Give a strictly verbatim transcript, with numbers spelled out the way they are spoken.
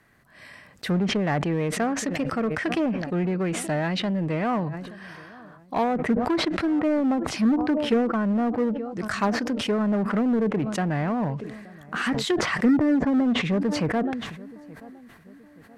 조리실 라디오에서 스피커로 크게 울리고 있어요 하셨는데요. 어, 듣고 싶은데 막 제목도 기억 안 나고 가수도 기억 안 나고 그런 노래들 있잖아요. 아주 작은 단서만 주셔도 제가